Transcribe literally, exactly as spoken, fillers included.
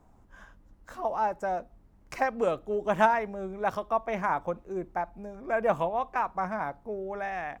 เขาอาจจะแค่เบื่อกูก็ได้มึงแล้วเขาก็ไปหาคนอื่นแป๊บนึงแล้วเดี๋ยวเขาก็กลับมาหากูแหละ